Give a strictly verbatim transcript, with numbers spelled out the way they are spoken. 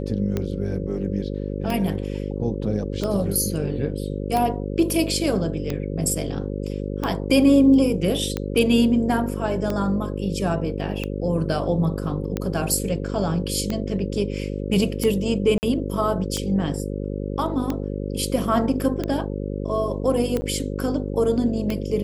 yaptırmıyoruz veya böyle bir Aynen. E, koltuğa yapıştırıyoruz. Doğru söylüyorsun. Ya bir tek şey olabilir mesela. Ha, deneyimlidir. Deneyiminden faydalanmak icap eder. Orada o makamda o kadar süre kalan kişinin tabii ki biriktirdiği deneyim paha biçilmez. Ama işte handikapı da oraya yapışıp kalıp oranın nimetlerini